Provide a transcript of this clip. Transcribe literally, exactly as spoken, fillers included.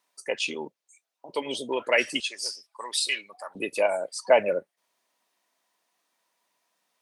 скочил. Потом нужно было пройти через этот карусель, ну, там, где тебя сканеры.